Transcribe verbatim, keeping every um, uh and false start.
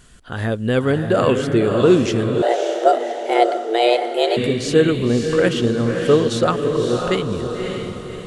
I have never indulged the illusion and made any considerable impression on philosophical opinion.